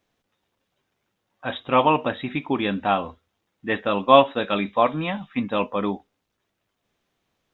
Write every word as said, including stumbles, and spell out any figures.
Es troba al Pacífic oriental: des del Golf de Califòrnia fins al Perú.